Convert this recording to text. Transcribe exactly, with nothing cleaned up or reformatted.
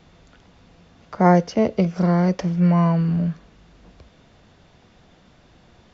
катя играет в маму